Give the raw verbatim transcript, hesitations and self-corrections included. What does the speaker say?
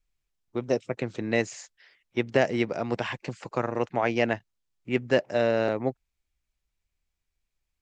ويبدأ يتحكم في الناس، يبدأ يبقى متحكم في قرارات معينة، يبدأ آه، ممكن